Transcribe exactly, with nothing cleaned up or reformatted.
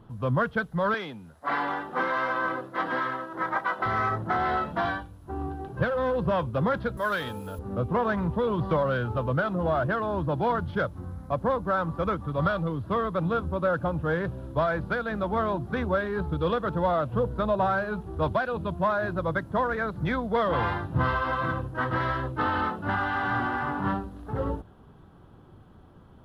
The Merchant Marine. Heroes of the Merchant Marine, the thrilling true stories of the men who are heroes aboard ship. A program salute to the men who serve and live for their country by sailing the world's seaways to deliver to our troops and allies the vital supplies of a victorious new world.